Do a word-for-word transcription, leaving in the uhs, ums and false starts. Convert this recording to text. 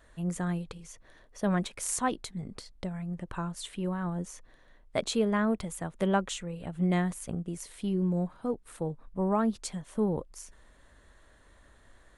anxieties, so much excitement during the past few hours, that she allowed herself the luxury of nursing these few more hopeful, brighter thoughts.